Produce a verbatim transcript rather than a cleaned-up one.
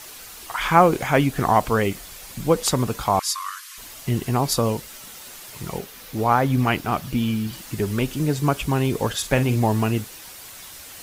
how how you can operate, what some of the costs are, and, and also, you know, why you might not be either making as much money or spending more money